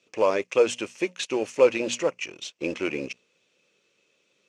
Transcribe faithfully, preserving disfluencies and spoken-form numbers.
apply close to fixed or floating structures, including